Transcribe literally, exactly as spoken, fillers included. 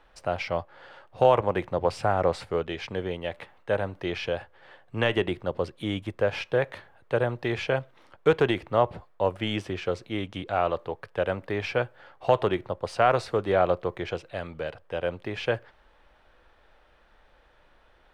választása, harmadik nap a szárazföld és növények teremtése, negyedik nap az égi testek teremtése, ötödik nap a víz és az égi állatok teremtése, hatodik nap a szárazföldi állatok és az ember teremtése,